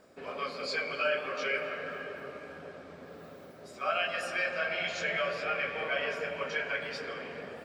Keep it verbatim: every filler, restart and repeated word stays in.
Odnosno sve mu daje početak. Stvaranje sveta ni iz čega od strane Boga jeste početak istorije.